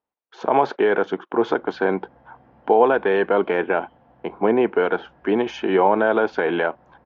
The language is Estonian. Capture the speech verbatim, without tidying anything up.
Samas keeras üks prussakas end poole tee peal kerja ning mõni pööras finišijoonele selja,